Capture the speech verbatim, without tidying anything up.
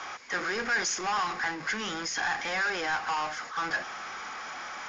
The river is long and drains an area of on the